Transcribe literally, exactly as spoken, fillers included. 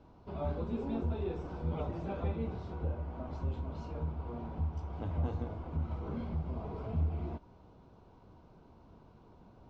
А, вот здесь место есть. Можно заходите сюда, там слышно всех.